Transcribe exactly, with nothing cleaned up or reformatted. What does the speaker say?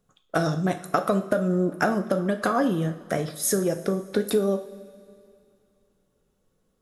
Ờ, mà ở Kon Tum, ở Kon Tum nó có gì à? Tại xưa giờ tôi tôi chưa